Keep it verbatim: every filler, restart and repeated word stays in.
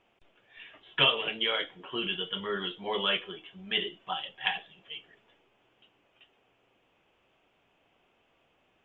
Scotland Yard concluded that the murder was more likely committed by a passing vagrant.